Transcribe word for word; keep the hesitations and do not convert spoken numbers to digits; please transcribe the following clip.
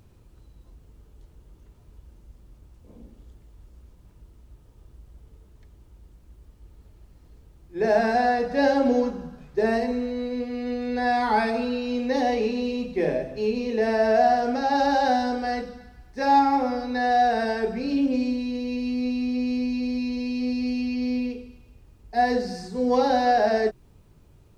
لا تمدن عينيك إلى ما متعنا به أزواجا